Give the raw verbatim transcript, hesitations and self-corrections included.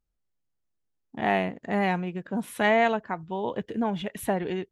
É, é, amiga, cancela, acabou. Eu te- não, ge- sério,